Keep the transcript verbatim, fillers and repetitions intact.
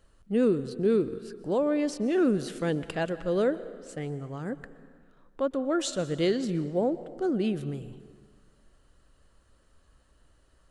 "News, news, glorious news, friend Caterpillar," sang the Lark. "But the worst of it is you won't believe me."